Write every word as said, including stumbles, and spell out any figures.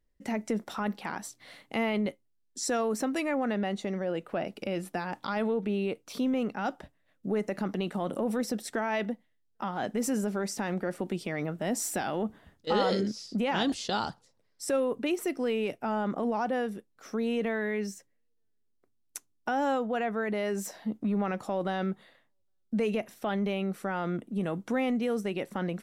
detective podcast. And so something I want to mention really quick is that I will be teaming up with a company called Oversubscribe. Uh, this is the first time Griff will be hearing of this. So it um, is. Yeah, I'm shocked. So basically, um, a lot of creators, uh, whatever it is you want to call them, they get funding from, you know, brand deals. They get funding